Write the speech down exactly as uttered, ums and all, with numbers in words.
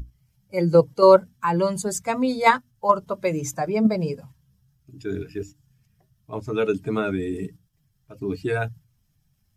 el doctor Alonso Escamilla, ortopedista. Bienvenido. Muchas gracias. Vamos a hablar del tema de patología